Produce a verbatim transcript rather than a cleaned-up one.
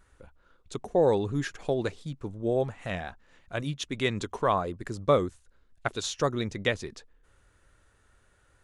To quarrel who should hold a heap of warm hair, and each begin to cry because both, after struggling to get it,